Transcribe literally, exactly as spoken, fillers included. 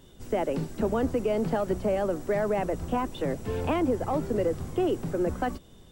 setting to once again tell the tale of Brer Rabbit's capture and his ultimate escape from the clutches